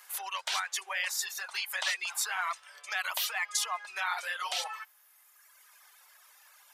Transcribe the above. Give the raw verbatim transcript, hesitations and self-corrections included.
Full to blind your asses and leave at any time. Matter of fact, jump not at all.